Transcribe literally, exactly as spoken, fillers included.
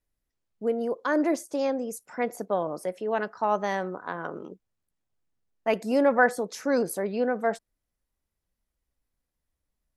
when you understand these principles, if you want to call them um, like universal truths or universal